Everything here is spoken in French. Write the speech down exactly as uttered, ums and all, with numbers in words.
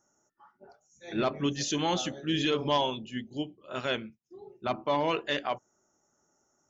(L'applaudissement sur plusieurs bancs du groupe R E M.) La parole est à